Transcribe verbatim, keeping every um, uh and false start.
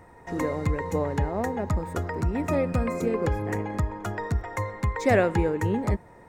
طول عمر بالا و پاسخگویی فرکانسی گسترده. چرا ویولین